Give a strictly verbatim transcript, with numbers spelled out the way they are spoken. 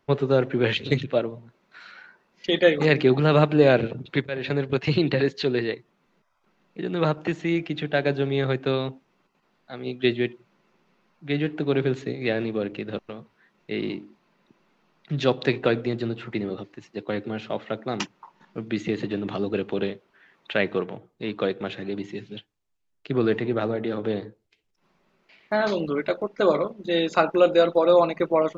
মতো তো আর প্রিপারেশন নিতে পারবো না। সেটাই আর কি, ওগুলা ভাবলে আর প্রিপারেশনের প্রতি ইন্টারেস্ট চলে যায়। এই জন্য ভাবতেছি কিছু টাকা জমিয়ে হয়তো আমি গ্রাজুয়েট গ্রাজুয়েট তো করে ফেলছি, ইয়া নিব আর কি, ধরো এই জব থেকে কয়েকদিনের জন্য ছুটি নেবো ভাবতেছি, যে কয়েক মাস অফ রাখলাম, বিসিএস এর জন্য ভালো করে পড়ে ট্রাই করব এই কয়েক মাস আগে বিসিএস এর। কি বলো, এটা কি ভালো আইডিয়া হবে? হ্যাঁ বন্ধু, এটা করতে পারো, যে সার্কুলার দেওয়ার পরেও অনেকে পড়াশোনা